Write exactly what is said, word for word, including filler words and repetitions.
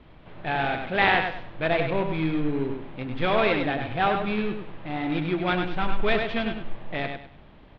uh, class that I hope you enjoy and that help you. And if you want some question, uh,